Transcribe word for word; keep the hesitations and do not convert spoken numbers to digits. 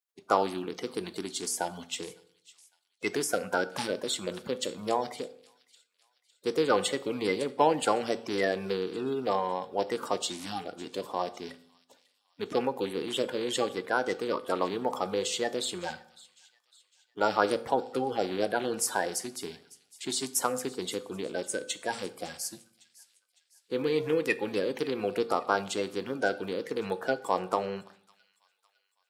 tàu dù lại thế cho nên chỉ chia sao một chuyện thì tôi sẵn tới thay là tôi chỉ mình cứ chạy nhỏ thiệt thì tôi dòng xe của nhiều những bón giống hay tiền nữ nó qua tới khó chỉ ra là vì tôi khó tiền nếu không có cái gì thôi rồi thì cả thì tôi dọn cho lòng những một khám bê xe tới chỉ mà lại hỏi cho phong tu hay là đã luôn xài xí chỉ chứ xí xăng xí tiền xe của nhiều là sợ chỉ cả hai cả xí thì mới nuôi thì của nhiều thì một đôi tọa bàn chơi thì chúng ta của nhiều thì một khác còn tông